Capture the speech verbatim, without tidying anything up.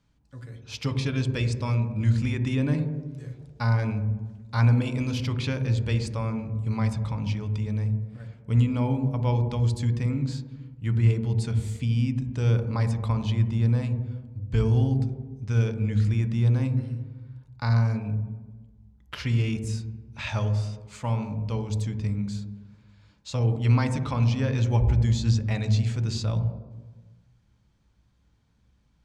Okay. Structure is based on nuclear D N A, yeah. and animating the structure is based on your mitochondrial D N A. Right. When you know about those two things, you'll be able to feed the mitochondrial D N A, build the nuclear D N A, mm-hmm. and create health from those two things. So your mitochondria is what produces energy for the cell.